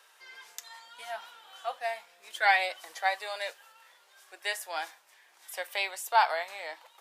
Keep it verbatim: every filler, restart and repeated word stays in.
Yeah, okay. You try it and try doing it with this one. It's her favorite spot right here.